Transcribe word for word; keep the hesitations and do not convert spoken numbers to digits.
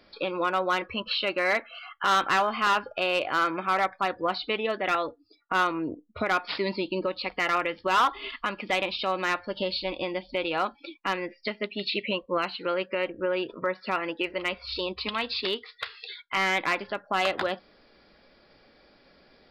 in one oh one Pink Sugar. Um, I will have a um, how to apply blush video that I'll um, put up soon, so you can go check that out as well, because um, I didn't show my application in this video. Um, it's just a peachy pink blush, really good, really versatile, and it gives a nice sheen to my cheeks. And I just apply it with